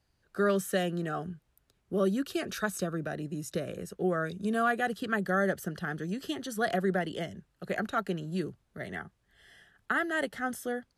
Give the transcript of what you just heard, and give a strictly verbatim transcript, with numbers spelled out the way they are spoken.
girls saying, you know, well, you can't trust everybody these days, or, you know, I got to keep my guard up sometimes, or you can't just let everybody in. Okay, I'm talking to you right now. I'm not a counselor.